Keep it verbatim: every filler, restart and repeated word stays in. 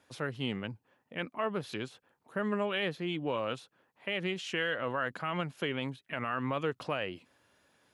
are human, and Arbaces, criminal as he was, had his share of our common feelings and our mother clay.